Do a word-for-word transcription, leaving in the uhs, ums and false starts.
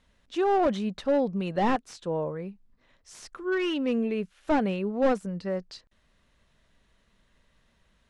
Georgie told me that story. Screamingly funny, wasn't it?